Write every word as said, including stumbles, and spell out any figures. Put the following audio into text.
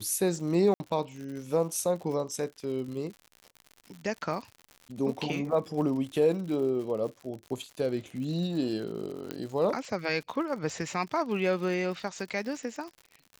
seize mai, on part du vingt-cinq au vingt-sept mai. D'accord. Donc Ok. on y va pour le week-end, euh, voilà, pour profiter avec lui et, euh, et voilà. Ah, ça va être cool. Ah, bah, c'est sympa. Vous lui avez offert ce cadeau, c'est ça?